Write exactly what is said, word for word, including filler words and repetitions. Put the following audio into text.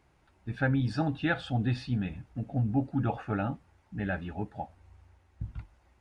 Des familles entières sont décimées, on compte beaucoup d'orphelins, mais la vie reprend.